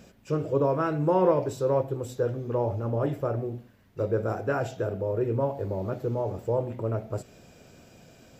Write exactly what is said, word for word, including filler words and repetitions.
چون خداوند ما را به صراط مستقیم راهنمایی فرمود و به وعده‌اش درباره ما امامت ما وفا می‌کند. پس